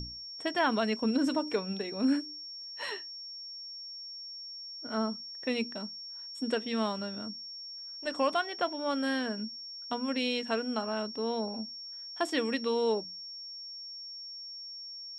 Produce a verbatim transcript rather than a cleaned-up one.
최대한 많이 걷는 수밖에 없는데 이거는. 아, 그니까. 진짜 비만 안 오면. 근데 걸어 다니다 보면은 아무리 다른 나라여도 사실 우리도